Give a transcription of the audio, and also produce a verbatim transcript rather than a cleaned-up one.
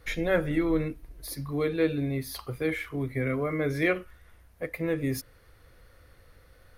Ccna d yiwen seg wallalen i yesseqdac ugraw amaziɣ akken ad yesseɣ